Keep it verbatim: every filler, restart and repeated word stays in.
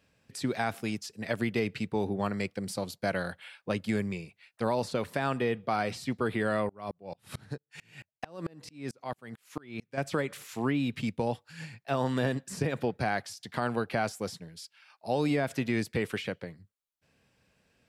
to athletes and everyday people who want to make themselves better, like you and me. They're also founded by superhero Rob Wolf. L M N T is offering free, that's right, free people, Element sample packs to Carnivore Cast listeners. All you have to do is pay for shipping.